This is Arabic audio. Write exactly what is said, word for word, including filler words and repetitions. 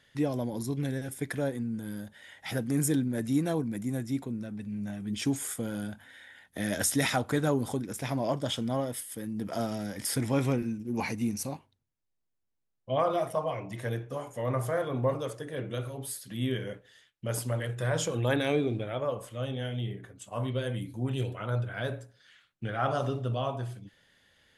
دي على ما اظن اللي هي الفكره، ان احنا بننزل المدينه، والمدينه دي كنا بن بنشوف آه، آه، اسلحه وكده، وناخد الاسلحه من الارض عشان نعرف نبقى السرفايفر الوحيدين، صح؟ اه لا طبعا دي كانت تحفه، وانا فعلا برضه افتكر بلاك اوبس ثلاثة، بس ما لعبتهاش اونلاين قوي، كنت بلعبها اوف لاين يعني، كان صحابي بقى بيجوا لي ومعانا دراعات نلعبها ضد بعض في